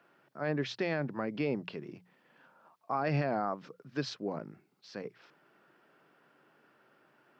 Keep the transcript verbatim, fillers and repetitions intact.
I understand my game, Kitty. I have this one safe.